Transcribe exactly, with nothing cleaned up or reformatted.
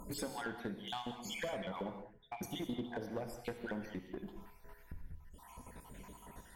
similar to Young's shadow, as D has less differentiated.